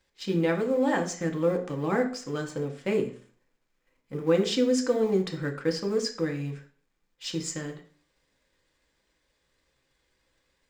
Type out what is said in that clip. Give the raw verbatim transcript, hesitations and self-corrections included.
She nevertheless had learnt the lark's lesson of faith, and when she was going into her chrysalis grave, she said,